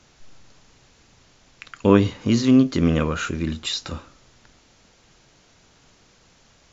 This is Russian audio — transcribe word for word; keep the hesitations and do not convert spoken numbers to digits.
ой извините меня ваше величество